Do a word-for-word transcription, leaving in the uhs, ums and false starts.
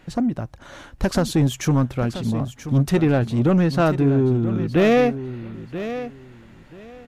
회사입니다. 텍사스 인스트루먼트랄지 뭐 인텔이랄지 이런 회사들의